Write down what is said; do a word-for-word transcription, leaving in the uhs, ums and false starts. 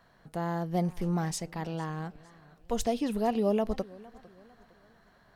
τα δεν θυμάσαι καλά, πως τα έχεις βγάλει όλα από το